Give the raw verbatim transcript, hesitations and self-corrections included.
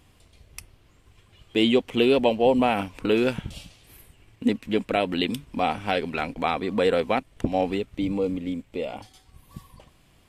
ปียบเพลือบองโพนมาเพลือนี่ยังเปล่าบลิมบ่าให้กำลังบ่าวิใบรอยวัดมอวิปีเมอร์มิลลิเปีย